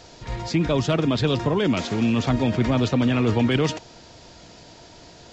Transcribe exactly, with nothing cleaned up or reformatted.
sin causar demasiados problemas. Según nos han confirmado esta mañana los bomberos,